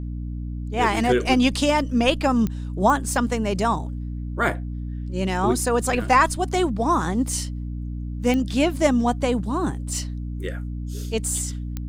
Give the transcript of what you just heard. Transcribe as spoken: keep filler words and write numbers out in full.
Yeah, and it, and you can't make them want something they don't. Right. You know, we, so it's like yeah. if that's what they want, then give them what they want. Yeah. It's